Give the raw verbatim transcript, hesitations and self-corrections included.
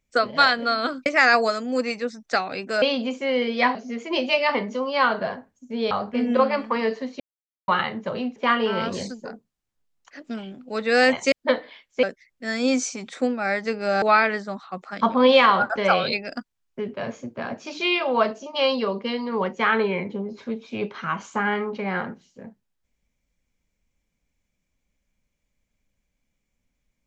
怎么办呢？接下来我的目的就是找一个，所以就是要就是身体健康很重要的，就是也要跟多跟朋嗯友出去玩，走一家里啊，人也是的，是。嗯，我觉得接能一起出门儿这个玩儿的这种好朋友，好朋友，对，找一个。是的，是的。其实我今年有跟我家里人就是出去爬山这样子。